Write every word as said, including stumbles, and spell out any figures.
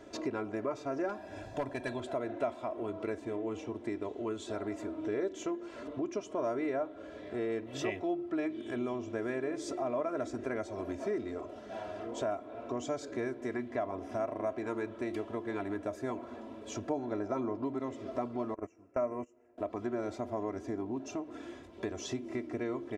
Es que al de más allá porque tengo esta ventaja o en precio o en surtido o en servicio. De hecho, muchos todavía eh, sí. no cumplen los deberes a la hora de las entregas a domicilio. O sea, cosas que tienen que avanzar rápidamente. Yo creo que en alimentación, supongo que les dan los números, dan buenos resultados. La pandemia les ha favorecido mucho, pero sí que creo que